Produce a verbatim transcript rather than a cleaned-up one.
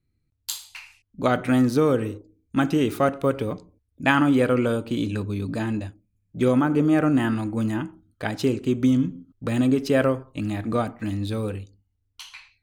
Got Rwenzori ma tye i Fort Portal dano yito loyo ki i lobo Uganda jo ma gimito neno gunya kacel ki bim bene gicito i nget got Rwenzori.